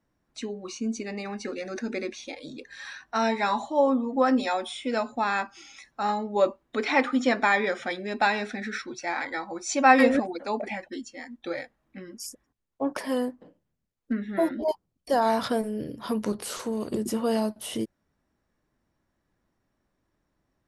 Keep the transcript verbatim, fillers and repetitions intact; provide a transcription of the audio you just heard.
就五星级的那种酒店都特别的便宜啊、呃。然后如果你要去的话，嗯、呃，我不太推荐八月份，因为八月份是暑假，然后七八月份我都不太推荐。对，嗯 OK，嗯哼，听起来很很不错，有机会要去。